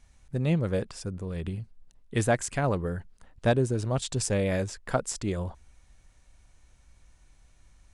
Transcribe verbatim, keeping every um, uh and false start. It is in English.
"The name of it," said the lady, "is Excalibur. That is as much to say as cut steel."